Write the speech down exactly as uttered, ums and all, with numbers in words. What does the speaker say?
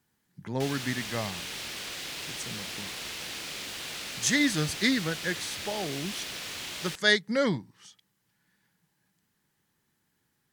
Glory be to God. It's in the book. Jesus even exposed the fake news.